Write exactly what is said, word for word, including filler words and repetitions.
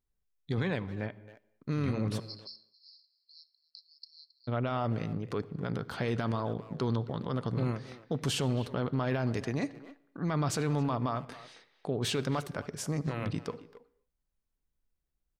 読めないもんね。うん。日本語の。だからラーメンになんだ替え玉をどうのこうのなんかのオプションをとかまあ選んでてね。まあまあそれもまあまあこう後ろで待ってたわけですね。のんびりと。